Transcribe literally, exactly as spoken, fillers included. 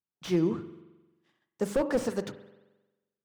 Jew. The focus of the